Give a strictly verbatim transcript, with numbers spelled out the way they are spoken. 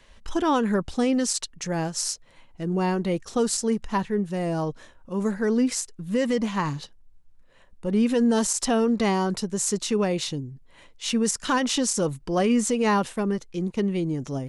put on her plainest dress, and wound a closely patterned veil over her least vivid hat. But even thus toned down to the situation, she was conscious of blazing out from it inconveniently.